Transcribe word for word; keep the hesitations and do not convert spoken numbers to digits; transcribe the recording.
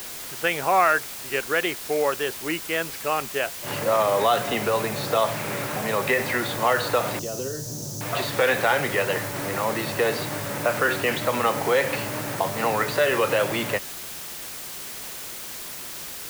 the thing hard to get ready for this weekend's contest. Uh, a lot of team building stuff, you know, getting through some hard stuff together, just spending time together. You know, these guys, that first game's coming up quick. Um, you know, we're excited about that weekend.